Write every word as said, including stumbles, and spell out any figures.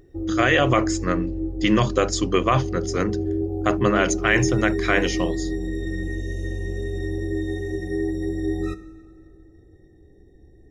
drei Erwachsenen, die noch dazu bewaffnet sind, hat man als Einzelner keine Chance.